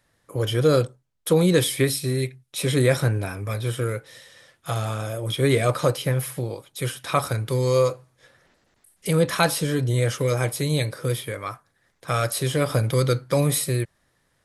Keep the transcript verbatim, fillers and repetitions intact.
我觉得中医的学习其实也很难吧，就是，啊、我觉得也要靠天赋，就是它很多，因为它其实你也说了，它经验科学嘛，它其实很多的东西。